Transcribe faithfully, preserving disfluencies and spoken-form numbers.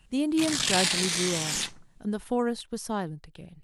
The Indians gradually drew off, and the forest was silent again.